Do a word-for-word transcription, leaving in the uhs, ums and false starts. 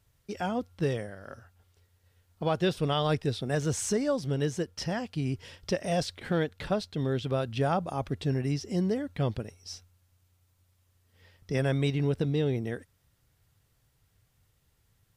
out there. How about this one? I like this one. As a salesman, is it tacky to ask current customers about job opportunities in their companies? Dan, I'm meeting with a millionaire.